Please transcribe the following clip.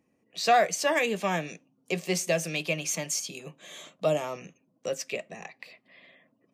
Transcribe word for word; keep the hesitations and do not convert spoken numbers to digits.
Sorry, sorry if I'm, if this doesn't make any sense to you, but, um, let's get back.